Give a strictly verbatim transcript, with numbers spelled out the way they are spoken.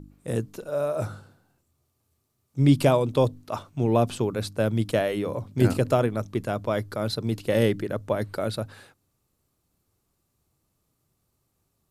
että äh, mikä on totta mun lapsuudesta ja mikä ei ole. Mitkä ja. tarinat pitää paikkaansa, mitkä ei pidä paikkaansa.